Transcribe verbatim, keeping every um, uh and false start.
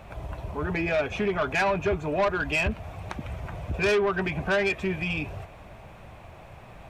We're going to be uh, shooting our gallon jugs of water again. Today we're going to be comparing it to the